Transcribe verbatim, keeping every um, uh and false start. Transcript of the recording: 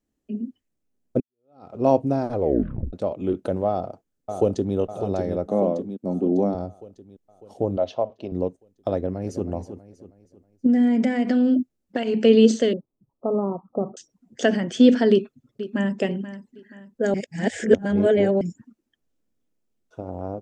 อืมรอบหน้าเราเจาะลึกกันว่าควรจะมีรสอะไรแล้วก็ลองดูว่าคนเราชอบกินรสอะไรกันมากที่สุดเนาะได้ได้ต้องไปไปรีเสิร์ชตลอดกับสถานที่ผลิตมากันเราหาซื้อมาเมื่อแล้วครับ